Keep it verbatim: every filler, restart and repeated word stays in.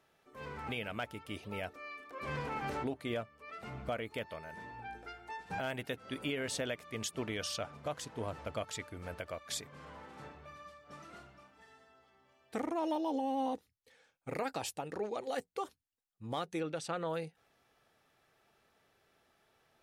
Niina Mäkikihniä. Lukija Kari Ketonen. Äänitetty Ear Selectin studiossa kaksituhattakaksikymmentäkaksi. Tralalala! Rakastan ruoanlaittoa, Matilda sanoi.